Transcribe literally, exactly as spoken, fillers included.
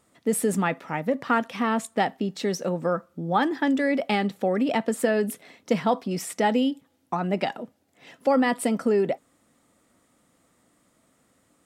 This is my private podcast that features over one hundred forty episodes to help you study on the go. Formats include